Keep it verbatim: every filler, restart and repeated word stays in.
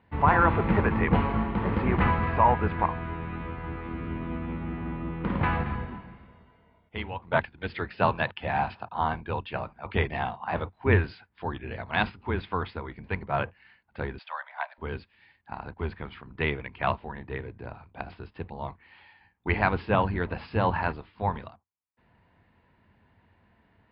Fire up a pivot table and see if we can solve this problem. Hey, welcome back to the Mister Excel Netcast. I'm Bill Jelen. Okay, now I have a quiz for you today. I'm going to ask the quiz first so that we can think about it. I'll tell you the story behind the quiz. Uh, the quiz comes from David in California. David uh, passed this tip along. We have a cell here. The cell has a formula.